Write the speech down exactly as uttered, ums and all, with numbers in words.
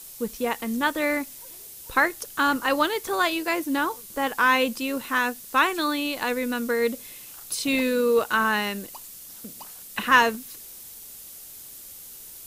with yet another part. Um, I wanted to let you guys know that I do have, finally, I remembered to um, have